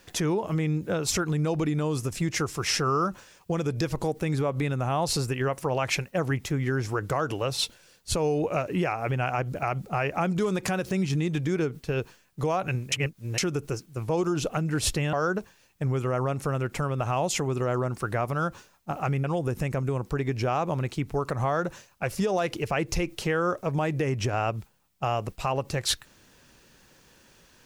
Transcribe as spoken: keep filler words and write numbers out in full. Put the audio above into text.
too. I mean, uh, certainly nobody knows the future for sure. One of the difficult things about being in the House is that you're up for election every two years regardless. So, uh, yeah, I mean, I, I, I, I'm doing the kind of things you need to do to, to go out and make sure that the, the voters understand hard. And whether I run for another term in the House or whether I run for governor, uh, I mean, in general, they think I'm doing a pretty good job. I'm going to keep working hard. I feel like if I take care of my day job, uh, the politics